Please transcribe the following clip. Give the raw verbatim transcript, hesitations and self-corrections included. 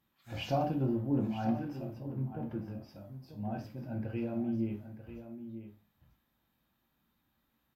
Er startete sowohl im Einsitzer als auch im Doppelsitzer, zumeist mit Andrea Millet.